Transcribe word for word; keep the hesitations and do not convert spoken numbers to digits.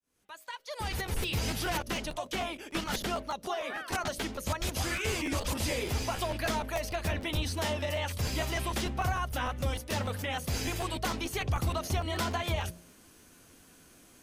Поставьте нойз эм си, диджей ответит окей и нажмет на плей. К радости позвонившей и ее друзей. Потом карабкаясь, как альпинист на Эверест, я влезу в хит-парад на одно из первых мест и буду там висеть, походу всем не надоест.